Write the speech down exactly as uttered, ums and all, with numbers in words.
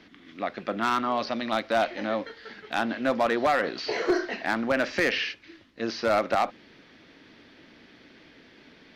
like a banana or something like that, you know, and nobody worries. And when a fish is served up,